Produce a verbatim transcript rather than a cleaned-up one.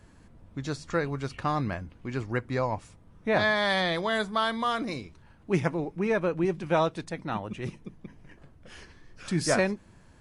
We just straight, we're just con men. We just rip you off. Yeah. Hey, where's my money? We have a we have a we have developed a technology to yes. send